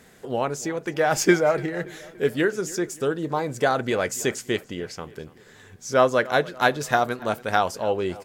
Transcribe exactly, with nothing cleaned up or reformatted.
Want to see what the gas is out here? If yours is six thirty, mine's got to be like six fifty or something. So I was like, I, I just haven't left the house all week.